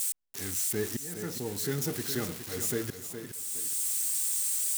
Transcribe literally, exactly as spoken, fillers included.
Este, y es eso, ciencia ficción. Este,